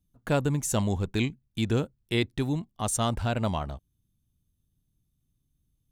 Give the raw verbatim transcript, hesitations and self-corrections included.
Academic സമൂഹത്തിൽ ഇത് ഏറ്റവും അസാധാരണമാണ്.